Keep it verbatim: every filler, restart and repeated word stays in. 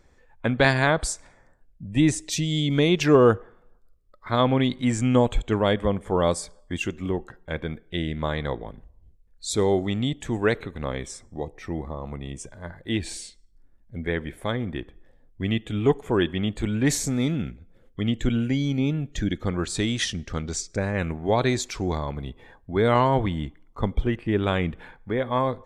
And perhaps this G major harmony is not the right one for us. We should look at an A minor one. So we need to recognize what true harmony is and where we find it. We need to look for it. We need to listen in. We need to lean into the conversation to understand what is true harmony. Where are we completely aligned? Where are